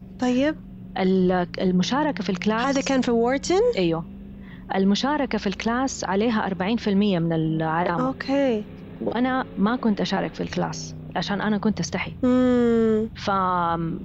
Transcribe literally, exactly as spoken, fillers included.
طيب المشاركة في الكلاس هذا كان في وورتون؟ أيوه المشاركة في الكلاس عليها أربعين بالمئة من العلامة. أوكي. وأنا ما كنت أشارك في الكلاس عشان أنا كنت أستحي. مم. ف